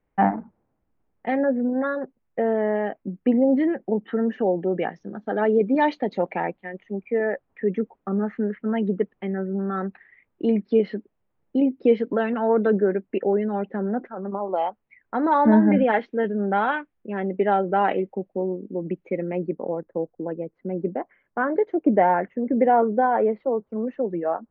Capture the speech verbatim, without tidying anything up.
En azından e, bilincin oturmuş olduğu bir yaşta. Mesela yedi yaş da çok erken. Çünkü çocuk ana sınıfına gidip en azından ilk yaşıt ilk yaşıtlarını orada görüp bir oyun ortamını tanımalı. Ama Hı on on bir hı. yaşlarında yani biraz daha ilkokulu bitirme gibi, ortaokula geçme gibi bence çok ideal. Çünkü biraz daha yaşı oturmuş oluyor.